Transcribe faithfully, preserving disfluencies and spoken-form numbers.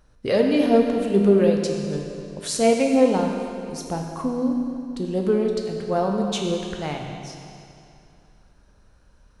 The only hope of liberating her, of saving her life, is by cool, deliberate and well-matured plans.